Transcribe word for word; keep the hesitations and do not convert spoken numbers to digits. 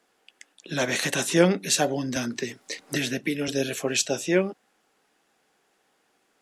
La vegetación es abundante, desde pinos de reforestación